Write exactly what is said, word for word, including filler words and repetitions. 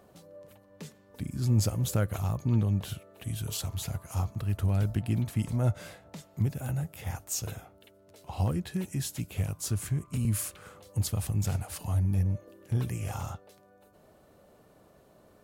Diesen Samstagabend und dieses Samstagabendritual beginnt wie immer mit einer Kerze. Heute ist die Kerze für Yves, und zwar von seiner Freundin Lea.